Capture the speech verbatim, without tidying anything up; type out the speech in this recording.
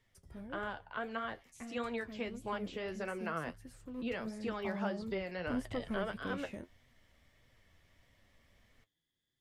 Uh, I'm not stealing your kids' lunches, and I'm not, you know, stealing your husband, and I'm, I'm, I'm